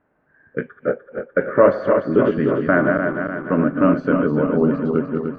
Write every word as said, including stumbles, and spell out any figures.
across literally a planet from the concept of what always took